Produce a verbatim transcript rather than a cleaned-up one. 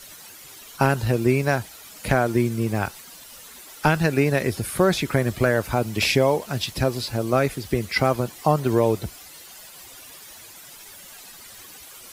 Anhelina Kalinina. Anhelina is the first Ukrainian player I've had on the show, and she tells us how life has been travelling on the road.